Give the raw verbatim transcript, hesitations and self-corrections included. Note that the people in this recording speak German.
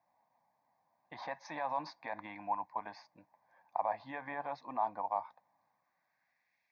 Ich hetze ja sonst gern gegen Monopolisten, aber hier wäre es unangebracht.